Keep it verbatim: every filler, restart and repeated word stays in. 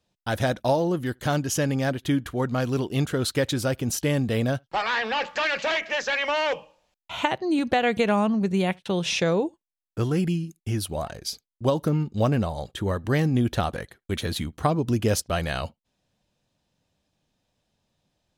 I've had all of your condescending attitude toward my little intro sketches I can stand, Dana. But I'm not going to take this anymore! Hadn't you better get on with the actual show? The lady is wise. Welcome, one and all, to our brand new topic, which, as you probably guessed by now,